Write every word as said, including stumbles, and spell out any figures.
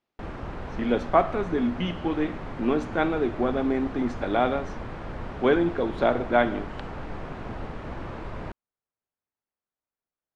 Si las patas del bípode no están adecuadamente instaladas, pueden causar daños.